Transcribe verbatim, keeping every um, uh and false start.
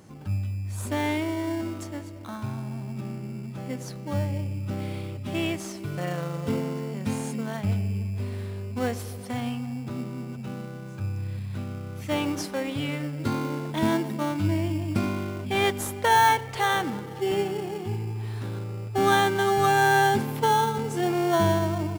Santa's on his way. He's filled his sleigh with things, things for you and for me. It's that time of year when the world falls in love